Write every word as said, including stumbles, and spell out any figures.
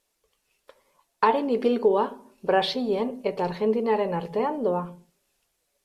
Haren ibilgua Brasilen eta Argentinaren artean doa.